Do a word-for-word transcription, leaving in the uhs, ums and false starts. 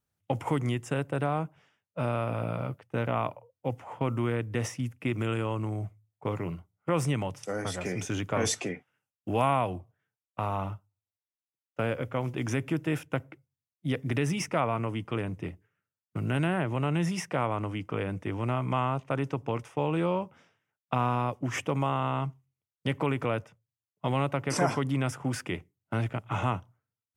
obchodnice teda, která obchoduje desítky milionů korun. Hrozně moc. Tak já jsem si říkal, hezky. Wow. A ta je account executive, tak je, kde získává nový klienty? No ne, ne, ona nezískává nový klienty. Ona má tady to portfolio a už to má několik let. A ona tak jako chodí na schůzky. A ona říká, aha,